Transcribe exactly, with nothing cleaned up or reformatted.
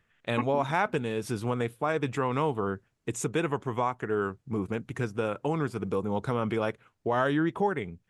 And what will happen is, is when they fly the drone over, it's a bit of a provocateur movement because the owners of the building will come out and be like, why are you recording?